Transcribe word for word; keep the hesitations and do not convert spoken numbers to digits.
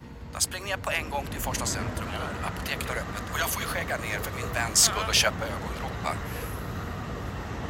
Jag springer ner på en gång till Farsta centrum och apoteket är öppet. Och jag får ju skägga ner för min väns skull och köpa ögondroppar.